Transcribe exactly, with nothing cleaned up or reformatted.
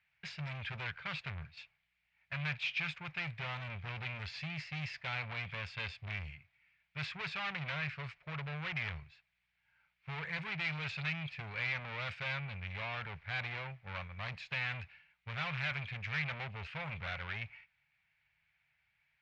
listening to their customers. And that's just what they've done in building the C C Skywave S S B, the Swiss Army knife of portable radios. For everyday listening to A M or F M in the yard or patio or on the nightstand without having to drain a mobile phone battery,